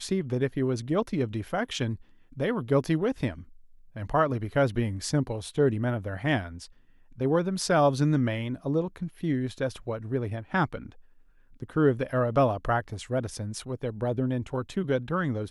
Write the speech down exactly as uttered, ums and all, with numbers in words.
perceived that if he was guilty of defection, they were guilty with him, and partly because, being simple, sturdy men of their hands, they were themselves in the main a little confused as to what really had happened. The crew of the Arabella practiced reticence with their brethren in Tortuga during those